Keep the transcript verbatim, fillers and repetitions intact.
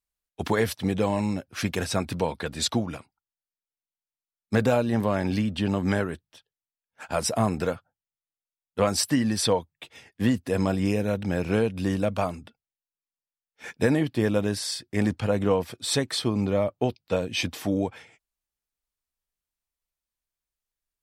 och på eftermiddagen skickades han tillbaka till skolan. Medaljen var en Legion of Merit, hans andra. Det var en stilig sak, vitemaljerad med röd-lila band. Den utdelades enligt paragraf sexhundraåtta tjugotvå